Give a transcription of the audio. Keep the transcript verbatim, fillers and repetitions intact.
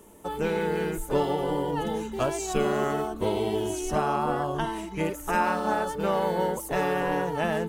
Gold, a circle sound, it has no end.